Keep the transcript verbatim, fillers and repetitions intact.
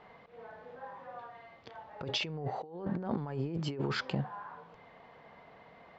почему холодно моей девушке